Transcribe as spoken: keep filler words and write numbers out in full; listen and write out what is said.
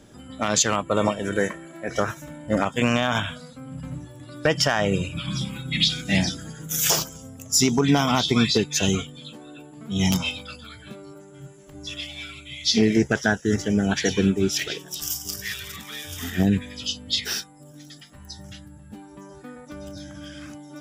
Uh, siya nga pala mga idol eh. Ito, yung aking uh, pechay. Ayan. Sibol na ang ating pechay. Ayan. Nilipat natin sa mga seven days pa yan. Ayan.